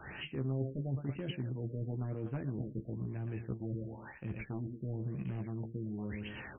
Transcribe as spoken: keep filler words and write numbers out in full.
Chcemy osobom pocieszyć Bożego Narodzenia, przypominamy sobie przepisy na Węgrzech,